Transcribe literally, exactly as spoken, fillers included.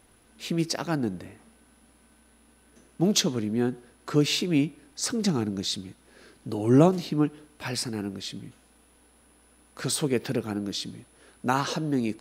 힘이 작았는데 뭉쳐버리면 그 힘이 성장하는 것입니다. 놀라운 힘을 발산하는 것입니다. 그 속에 들어가는 것입니다. 나 한 명이